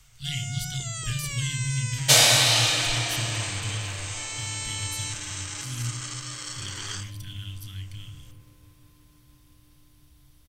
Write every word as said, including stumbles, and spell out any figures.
Hey, what's the best way we can do this?